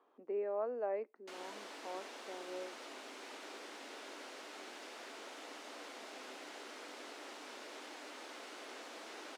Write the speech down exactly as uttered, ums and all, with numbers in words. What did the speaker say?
They all like long hot showers.